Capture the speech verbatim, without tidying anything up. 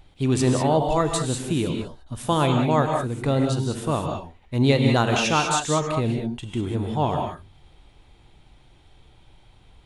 He was in all parts of the field, a fine mark for the guns of the foe, and yet not a shot struck him to do him harm.